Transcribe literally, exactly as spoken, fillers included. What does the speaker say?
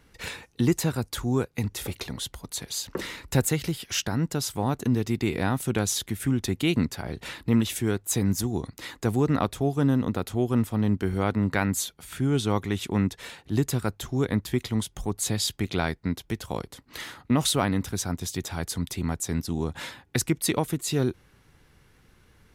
Literaturentwicklungsprozess. Tatsächlich stand das Wort in der D D R für das gefühlte Gegenteil, nämlich für Zensur. Da wurden Autorinnen und Autoren von den Behörden ganz fürsorglich und literaturentwicklungsprozessbegleitend betreut. Noch so ein interessantes Detail zum Thema Zensur. Es gibt sie offiziell